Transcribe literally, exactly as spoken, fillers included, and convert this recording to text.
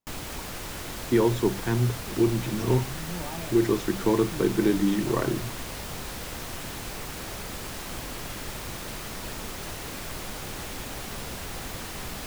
He also penned "Wouldn't You Know", which was recorded by Billy Lee Riley.